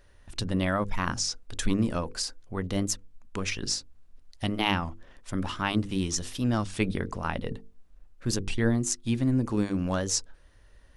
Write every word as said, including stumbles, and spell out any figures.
to the narrow pass between the oaks were dense bushes, and now, from behind these a female figure glided, whose appearance even in the gloom was